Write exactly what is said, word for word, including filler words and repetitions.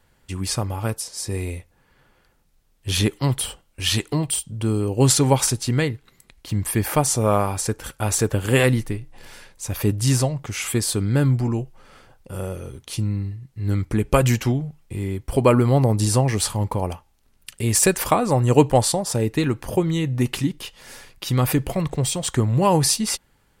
Je dis oui, ça m'arrête, c'est... J'ai honte, j'ai honte de recevoir cet email qui me fait face à cette, à cette réalité. Ça fait dix ans que je fais ce même boulot euh, qui n- ne me plaît pas du tout et probablement dans dix ans je serai encore là. Et cette phrase, en y repensant, ça a été le premier déclic qui m'a fait prendre conscience que moi aussi,